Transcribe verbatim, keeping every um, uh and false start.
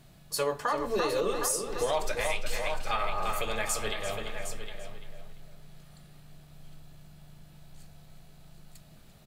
So we're probably, so we're, probably oops, oops, we're off to Ankh uh, for the next video.